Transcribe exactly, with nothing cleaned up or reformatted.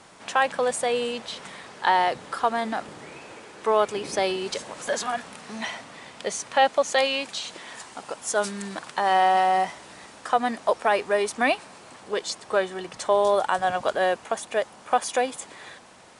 tricolour sage, uh, common broadleaf sage, what's this one? This purple sage. I've got some uh, common upright rosemary, which grows really tall, and then I've got the prostrate, prostrate